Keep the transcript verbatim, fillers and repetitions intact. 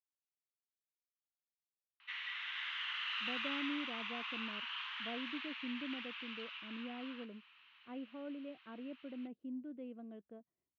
ബദാമി രാജാക്കന്മാർ വൈദിക ഹിന്ദുമതത്തിന്റെ അനുയായികളും ഐഹോളിലെ അറിയപ്പെടുന്ന ഹിന്ദു ദൈവങ്ങൾക്ക്